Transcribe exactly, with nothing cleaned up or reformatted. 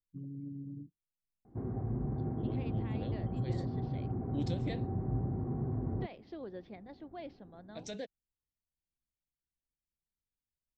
嗯，你可以猜可一个，你觉得能会是是谁？武则天对，是武则天，但是为什么啊，呢？真的